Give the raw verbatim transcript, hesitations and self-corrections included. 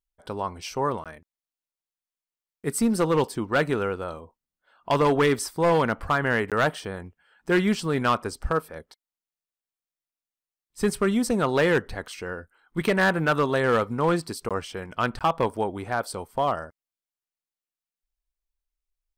along a shoreline. It seems a little too regular, though. Although waves flow in a primary direction, they're usually not this perfect. Since we're using a layered texture, we can add another layer of noise distortion on top of what we have so far.